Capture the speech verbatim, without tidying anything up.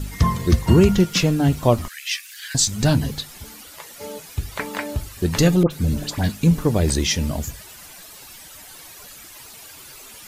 The Greater Chennai Corporation has done it. The development and improvisation of